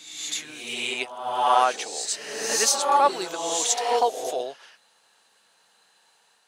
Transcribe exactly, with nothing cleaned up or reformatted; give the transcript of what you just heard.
T modules. And this is probably the most helpful